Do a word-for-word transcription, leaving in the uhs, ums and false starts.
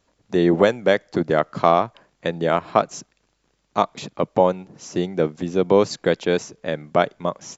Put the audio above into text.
they went back to their car and their hearts ached upon seeing the visible scratches and bite marks